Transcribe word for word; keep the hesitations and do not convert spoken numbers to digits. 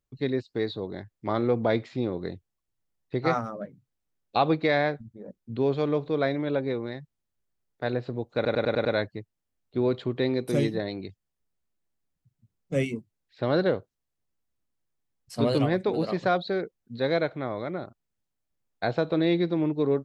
के लिए स्पेस हो गए, मान लो बाइक्स ही हो गई। ठीक है। हाँ हाँ भाई। अब क्या है, जी भाई। दो सौ लोग तो लाइन में लगे हुए हैं पहले से बुक कर कर कर करा के, कि वो छूटेंगे तो ये सही। जाएंगे। सही है। समझ रहे हो? तो समझ रहा हूँ तुम्हें तो समझ उस रहा हूँ। हिसाब से जगह रखना होगा ना। ऐसा तो नहीं है कि तुम उनको रोड